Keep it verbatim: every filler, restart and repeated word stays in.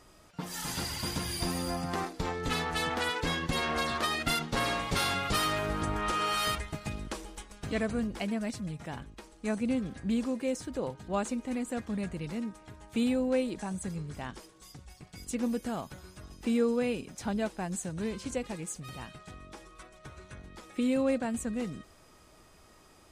여러분 안녕하십니까? 여기는 미국의 수도 워싱턴에서 보내드리는 브이오에이 방송입니다. 지금부터 브이오에이 저녁 방송을 시작하겠습니다. 브이오에이 방송은